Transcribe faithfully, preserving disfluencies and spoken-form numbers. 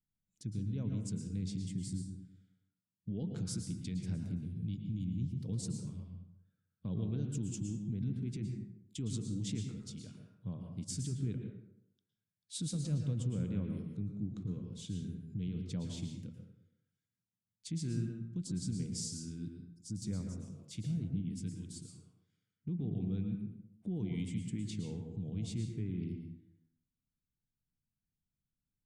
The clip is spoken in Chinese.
这个料理者的内心却是：我可是顶尖餐厅的，你你你懂什么啊？我们的主厨每日推荐就是无懈可击啊！啊，你吃就对了。事实上，这样端出来的料理跟顾客是没有交心的。其实不只是美食是这样子啊，其他领域也是如此啊。如果我们过于去追求某一些被